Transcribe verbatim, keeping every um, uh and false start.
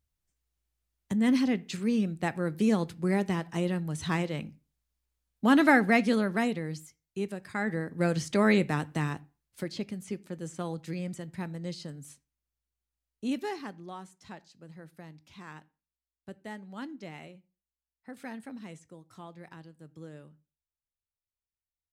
and then had a dream that revealed where that item was hiding. One of our regular writers, Eva Carter, wrote a story about that for Chicken Soup for the Soul, Dreams and Premonitions. Eva had lost touch with her friend Kat, but then one day, her friend from high school called her out of the blue.